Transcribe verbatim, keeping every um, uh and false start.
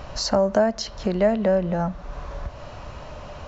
солдатики ля ля ля